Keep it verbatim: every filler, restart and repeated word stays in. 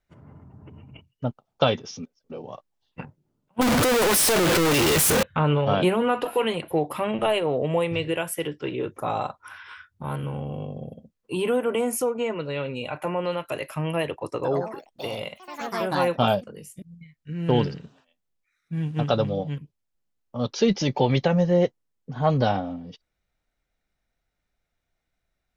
なんか深いですね、それは。本当におっしゃる通りです。あの、はい。いろんなところにこう考えを思い巡らせるというか、あの、いろいろ連想ゲームのように頭の中で考えることが多くて、それが良かったですね。そうですね。なんかでも、あのついついこう見た目で判断